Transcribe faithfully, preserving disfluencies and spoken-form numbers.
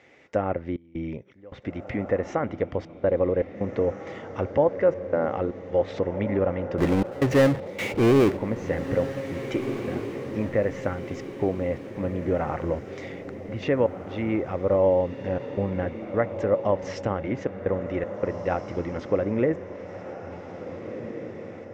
portarvi gli ospiti più interessanti che possono dare valore appunto al podcast, al vostro miglioramento dell'inglese e come sempre un tip interessanti su come, come migliorarlo. Dicevo, oggi avrò eh, un Director of Studies, ovvero un direttore didattico di una scuola d'inglese,